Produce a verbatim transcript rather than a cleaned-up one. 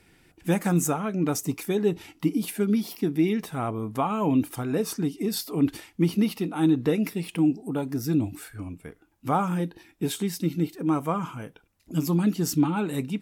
Wer kann sagen, dass die Quelle, die ich für mich gewählt habe, wahr und verlässlich ist und mich nicht in eine Denkrichtung oder Gesinnung führen will? Wahrheit ist schließlich nicht immer Wahrheit. So manches Mal ergibt